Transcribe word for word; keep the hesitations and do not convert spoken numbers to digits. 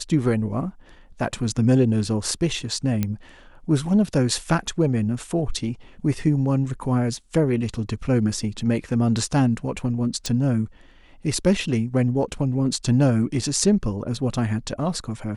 Duvernois, that was the milliner's auspicious name, was one of those fat women of forty with whom one requires very little diplomacy to make them understand what one wants to know, especially when what one wants to know is as simple as what I had to ask of her.